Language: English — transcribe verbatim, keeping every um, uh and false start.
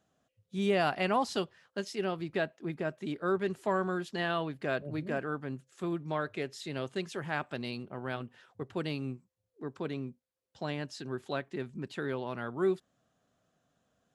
Yeah, and also let's you know we've got we've got the urban farmers now. We've got we've Mhm. got urban food markets. You know, things are happening around. We're putting we're putting plants and reflective material on our roof.